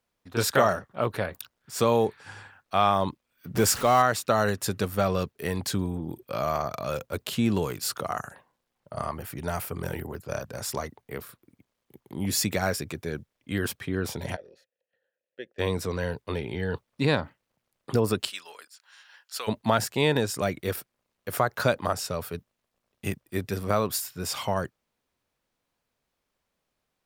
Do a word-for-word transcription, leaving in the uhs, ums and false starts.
The scar. Okay. So um, the scar started to develop into uh, a, a keloid scar. Um, if you're not familiar with that, that's like if you see guys that get their ears pierced and they have those big things on their on their ear. Yeah. Those are keloids. So my skin is like if if I cut myself, it it it develops this hard